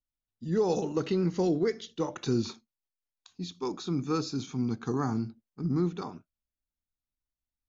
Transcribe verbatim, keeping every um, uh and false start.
You're looking for witch doctors. He spoke some verses from the Quran and moved on.